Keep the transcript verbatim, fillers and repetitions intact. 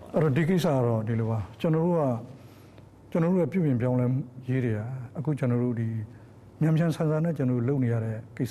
အဲ့တော့ဒီကိစ္စကတော့ဒီလိုပါကျွန်တော်တို့ကကျွန်တော်တို့ရဲ့ပြုပြင်ပြောင်းလဲရေးတွေကအခုကျွန်တော်တို့ဒီမြန်မြန်ဆန်ဆန်နဲ့ကျွန်တော်တို့လုပ်နေရတဲ့ကိစ္စ